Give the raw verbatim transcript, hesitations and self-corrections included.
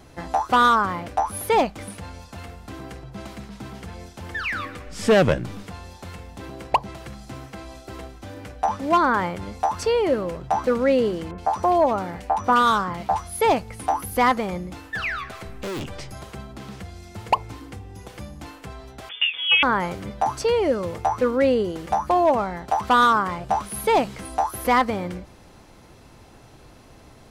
five, six, seven, one, two, three, four, five, six, seven, eight, one, two, three, four, five, six, seven,